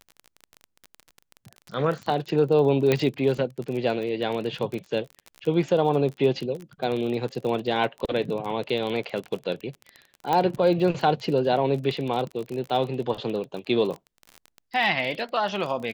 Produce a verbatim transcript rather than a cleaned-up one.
আমার স্যার ছিল তো বন্ধু, এই যে প্রিয় স্যার তো তুমি জানোই, এই যে আমাদের শফিক স্যার। শফিক স্যার আমার অনেক প্রিয় ছিল, কারণ উনি হচ্ছে তোমার যে আর্ট করাইতো আমাকে অনেক হেল্প করতো আর কি। আর কয়েকজন স্যার ছিল যারা অনেক বেশি মারতো, কিন্তু তাও কিন্তু পছন্দ করতাম, কি বলো? হ্যাঁ হ্যাঁ, এটা তো আসলে হবে।